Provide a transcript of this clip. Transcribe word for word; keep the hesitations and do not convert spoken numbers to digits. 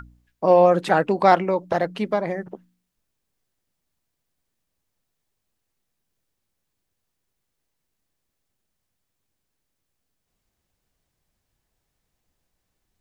और चाटुकार लोग तरक्की पर हैं।